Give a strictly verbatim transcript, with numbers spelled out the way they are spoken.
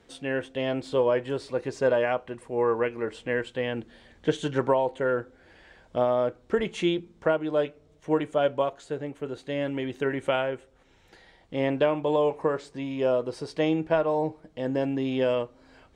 snare stand, so I just, like I said, I opted for a regular snare stand, just a Gibraltar. Uh, pretty cheap, probably like forty-five bucks I think for the stand, maybe thirty-five. And down below, of course, the uh, the sustain pedal, and then the uh,